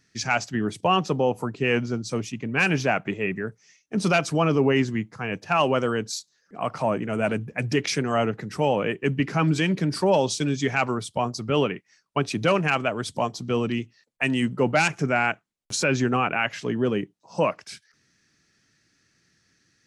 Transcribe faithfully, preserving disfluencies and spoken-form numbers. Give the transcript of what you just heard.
She has to be responsible for kids, and so she can manage that behavior. And so that's one of the ways we kind of tell whether it's, I'll call it, you know, that addiction or out of control. It, it becomes in control as soon as you have a responsibility. Once you don't have that responsibility and you go back to that, it says you're not actually really hooked.